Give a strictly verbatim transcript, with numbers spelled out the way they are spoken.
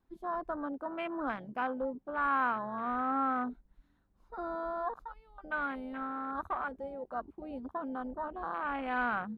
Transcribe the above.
ใช่แต่มันก็ไม่เหมือนกันหรือเปล่าอ่ะเออเขาอยู่ไหนอ่ะเขาอาจจะอยู่กับผู้หญิงคนนั้นก็ได้อ่ะ